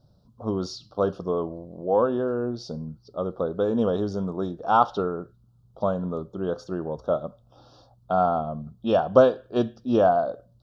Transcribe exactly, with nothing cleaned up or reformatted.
who was played for the Warriors and other players. But anyway, he was in the league after playing in the three by three World Cup. Um, yeah, but it, yeah,